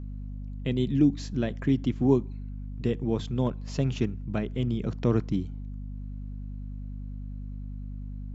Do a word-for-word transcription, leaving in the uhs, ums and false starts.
and it looks like creative work that was not sanctioned by any authority.